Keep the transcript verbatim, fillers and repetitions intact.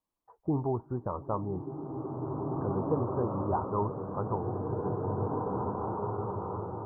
进步思想上面可能更胜于亚洲传统